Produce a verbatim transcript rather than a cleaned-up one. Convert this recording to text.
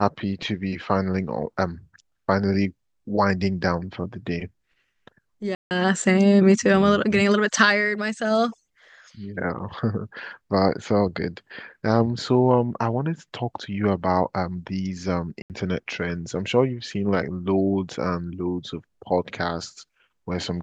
Happy to be finally um finally winding down for the day. Yeah, same. Me too. I'm a little getting a little bit tired myself. Yeah, but it's all good. Um, so um, I wanted to talk to you about um these um internet trends. I'm sure you've seen like loads and loads of podcasts where some